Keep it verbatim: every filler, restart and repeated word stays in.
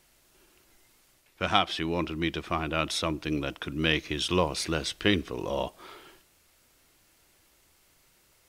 Perhaps he wanted me to find out something that could make his loss less painful, or...